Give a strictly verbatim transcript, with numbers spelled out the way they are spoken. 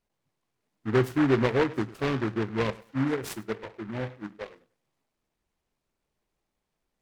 Il a fui le Maroc et craint de devoir fuir ses appartements et Paris.